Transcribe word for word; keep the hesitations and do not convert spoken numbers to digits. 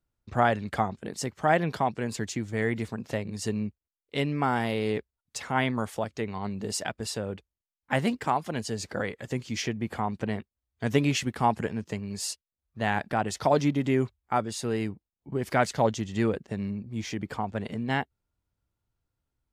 pride and confidence. Like pride and confidence are two very different things. And in my time reflecting on this episode, I think confidence is great. I think you should be confident. I think you should be confident in the things that God has called you to do. Obviously, if God's called you to do it, then you should be confident in that.